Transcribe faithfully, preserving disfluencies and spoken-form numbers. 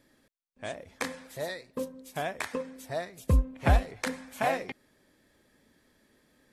Hey. Hey. Hey. Hey. Hey. Hey.